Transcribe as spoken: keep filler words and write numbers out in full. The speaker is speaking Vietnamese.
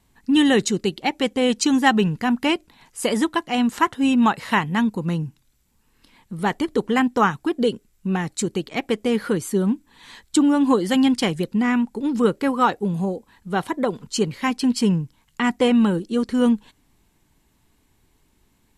Như lời Chủ tịch ép pê tê Trương Gia Bình cam kết sẽ giúp các em phát huy mọi khả năng của mình. Và tiếp tục lan tỏa quyết định mà Chủ tịch ép pê tê khởi xướng, Trung ương Hội Doanh nhân trẻ Việt Nam cũng vừa kêu gọi ủng hộ và phát động triển khai chương trình a tê em yêu thương